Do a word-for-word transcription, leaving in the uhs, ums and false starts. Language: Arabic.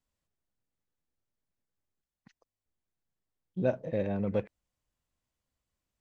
لا، آه، انا